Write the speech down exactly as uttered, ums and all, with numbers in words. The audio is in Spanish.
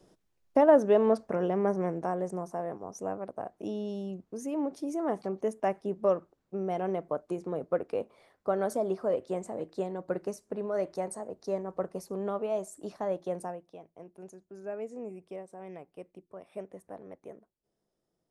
Caras vemos, problemas mentales no sabemos, la verdad. Y pues, sí, muchísima gente está aquí por mero nepotismo y porque conoce al hijo de quién sabe quién, o porque es primo de quién sabe quién, o porque su novia es hija de quién sabe quién. Entonces, pues a veces ni siquiera saben a qué tipo de gente están metiendo.